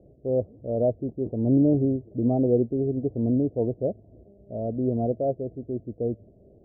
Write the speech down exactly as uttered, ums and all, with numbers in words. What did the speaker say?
तो राशि के संबंध में ही, डिमांड वेरिफिकेशन के संबंध में ही फोकस है। अभी हमारे पास ऐसी कोई शिकायत